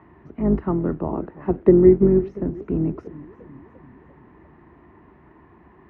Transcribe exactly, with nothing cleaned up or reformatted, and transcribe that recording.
and Tumblr blog have been removed since being exposed.